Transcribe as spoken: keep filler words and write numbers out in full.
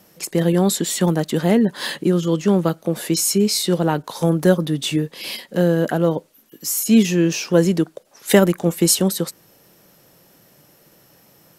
expérience surnaturelle et aujourd'hui on va confesser sur la grandeur de Dieu. Euh, alors si je choisis de faire des confessions sur